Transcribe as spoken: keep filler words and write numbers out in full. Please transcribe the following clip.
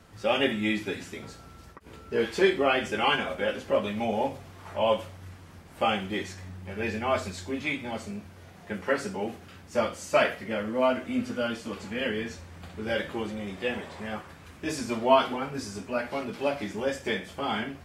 So I never use these things. There are two grades that I know about, there's probably more, of foam disc. Now these are nice and squidgy, nice and compressible, so it's safe to go right into those sorts of areas without it causing any damage. Now this is a white one, this is a black one. The black is less dense foam,